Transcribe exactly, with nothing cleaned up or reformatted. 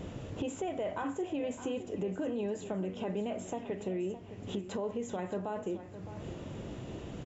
He said that after he received the good news from the cabinet secretary, he told his wife about it.